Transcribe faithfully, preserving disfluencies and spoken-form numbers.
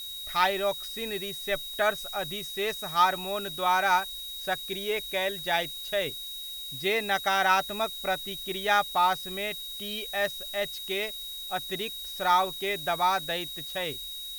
Thyroxine receptors अधिशेष hormone द्वारा सक्रिय कयल जाइत छै, जे नकारात्मक प्रतिक्रिया पाशमे टीएसएच के अतिरिक्त स्रावके दबा दैत छै।